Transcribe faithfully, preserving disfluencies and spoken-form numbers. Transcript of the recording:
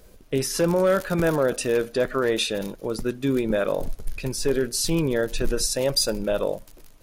A similar commemorative decoration was the Dewey Medal, considered senior to the Sampson Medal.